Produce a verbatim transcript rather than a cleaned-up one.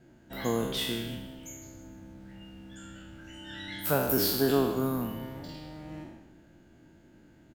poetry from this little room.